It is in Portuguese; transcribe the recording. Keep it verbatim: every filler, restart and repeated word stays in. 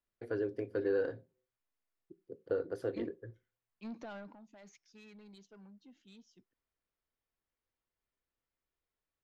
fazer o que tem que fazer da, da, da sua En- vida, né? Então, eu confesso que no início foi muito difícil.